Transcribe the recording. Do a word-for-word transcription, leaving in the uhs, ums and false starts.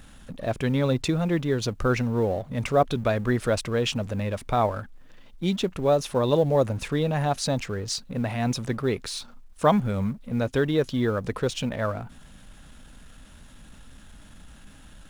After nearly two hundred years of Persian rule, interrupted by a brief restoration of the native power, Egypt was for a little more than three and a half centuries in the hands of the Greeks, from whom, in the thirtieth year of the Christian era,